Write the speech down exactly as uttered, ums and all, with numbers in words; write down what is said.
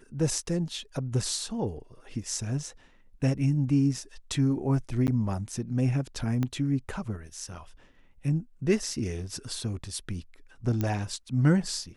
the stench of the soul, he says, that in these two or three months it may have time to recover itself. And this is, so to speak, the last mercy.